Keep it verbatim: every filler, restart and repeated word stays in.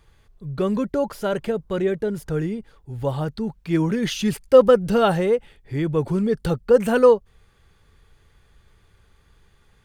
गंगटोकसारख्या पर्यटनस्थळी वाहतूक केवढी शिस्तबद्ध आहे हे बघून मी थक्कच झालो!